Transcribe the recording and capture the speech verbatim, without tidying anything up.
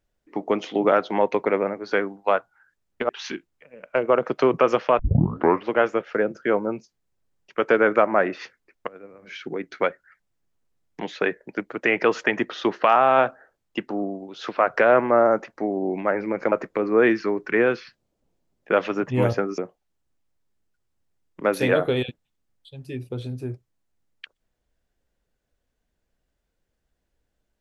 Por quantos lugares uma autocaravana consegue levar. Eu acho, agora que tu estás a falar dos lugares da frente, realmente, tipo, até deve dar mais. Tipo, uns oito, vai. Não sei. Tipo, tem aqueles que têm tipo sofá, tipo sofá-cama, tipo mais uma cama tipo a dois ou três. Que dá a fazer tipo uma Yeah. sensação. Mas, Sim, yeah. ok. Faz sentido, faz sentido.